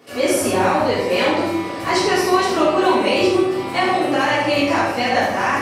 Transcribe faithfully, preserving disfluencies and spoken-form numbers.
especial do evento, as pessoas procuram mesmo é montar aquele café da tarde